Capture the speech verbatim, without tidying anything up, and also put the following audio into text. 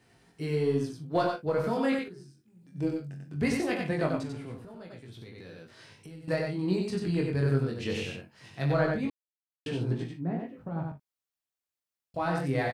is what what a filmmaker, the, the biggest thing I can think of in terms from a filmmaker's perspective is that you need to be a bit of a magician. And what I mean by magician is magic craft requires the act